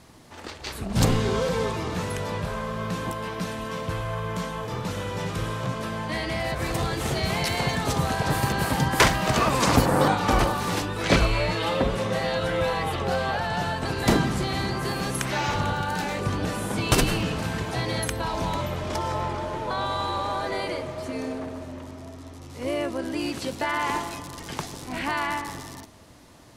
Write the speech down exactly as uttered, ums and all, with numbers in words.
Lead you back.